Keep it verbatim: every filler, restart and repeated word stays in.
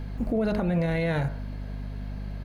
กูจะทำยังไงอ่ะ